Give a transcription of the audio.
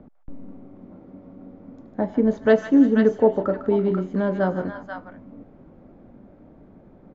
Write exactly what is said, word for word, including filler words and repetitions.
афина спроси у землекопа как появились динозавры